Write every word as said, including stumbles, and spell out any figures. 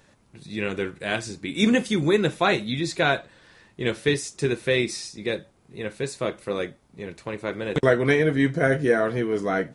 you know, their asses beat. Even if you win the fight, you just got, you know, fist to the face. You got, you know, fist fucked for like, you know, twenty-five minutes. Like when they interviewed Pacquiao and he was like,